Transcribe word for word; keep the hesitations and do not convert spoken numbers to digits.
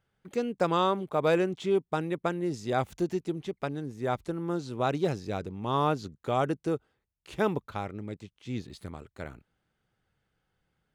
یمن کٮ۪ن تمام قبٲئلن چھِ پنٕنہِ پنٕنہِ ضِیافتہٕ تہٕ تِم چھِ پنٛنٮ۪ن ضِیافتن منٛز واریاہ زیادٕ ماز، گاڈٕ تہٕ کھٮ۪نبہٕ كھارنہٕ مٕتہِ چیٖز استعمال کران۔